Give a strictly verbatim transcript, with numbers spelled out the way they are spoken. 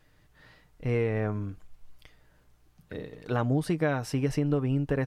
Eh, eh, la música sigue siendo bien interesante.